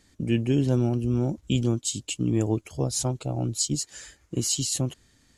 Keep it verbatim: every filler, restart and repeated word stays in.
de deux amendements identiques, numéros trois cent quarante-six et six cent trente.